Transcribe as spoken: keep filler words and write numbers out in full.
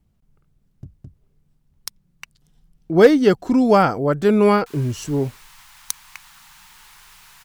Wei yɛ kuruwa a wɔde noa nsuo.